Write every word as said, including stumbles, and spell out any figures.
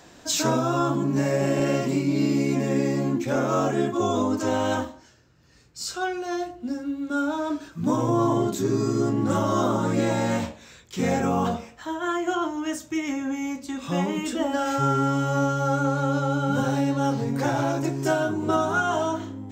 처음 내리는 별보다 설레는 맘 모두 너에게로 I always be with you baby 나의 맘을 가득 담아